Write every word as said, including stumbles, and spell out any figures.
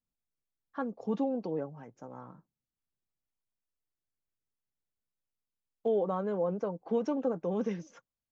한 그 정도 영화 있잖아. 어, 나는 완전 그 정도가 너무 재밌어.